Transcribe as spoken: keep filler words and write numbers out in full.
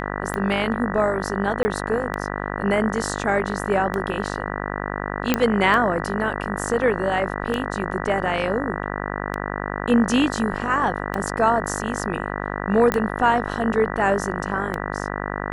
as the man who borrows another's goods and then discharges the obligation. Even now I do not consider that I have paid you the debt I owed. Indeed you have, as God sees me, more than five hundred thousand times.